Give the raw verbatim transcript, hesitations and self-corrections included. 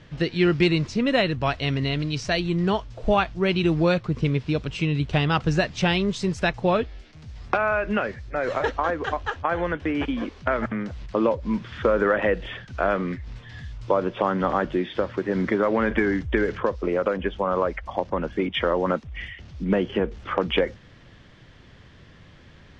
that you're a bit intimidated by Eminem, and you say you're not quite ready to work with him if the opportunity came up. Has that changed since that quote? Uh, no, no. I, I, I, I want to be um, a lot further ahead um, by the time that I do stuff with him, because I want to do do it properly. I don't just want to like hop on a feature. I want to make a project